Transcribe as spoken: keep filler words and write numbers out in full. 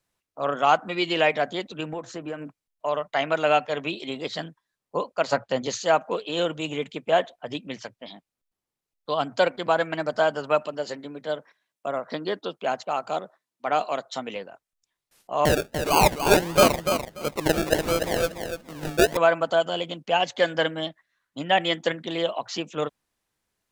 और रात में भी यदि लाइट आती है तो रिमोट से भी हम और टाइमर लगाकर भी इरिगेशन को कर सकते हैं, जिससे आपको ए और बी ग्रेड के प्याज अधिक मिल सकते हैं। तो अंतर के बारे में मैंने बताया दस बाय पंद्रह सेंटीमीटर पर रखेंगे तो प्याज का आकार बड़ा और अच्छा मिलेगा। और के बारे में बताया था, लेकिन प्याज के अंदर में निंदा नियंत्रण के लिए ऑक्सीफ्लोर